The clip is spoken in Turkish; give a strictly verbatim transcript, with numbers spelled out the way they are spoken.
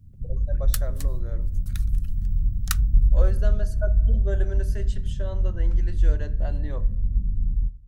Ne başarılı oluyorum. O yüzden mesela dil bölümünü seçip şu anda da İngilizce öğretmenliği yok.